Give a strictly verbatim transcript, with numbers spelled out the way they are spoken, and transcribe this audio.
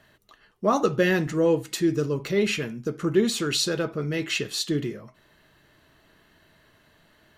While the band drove to the location, the producers set up a makeshift studio.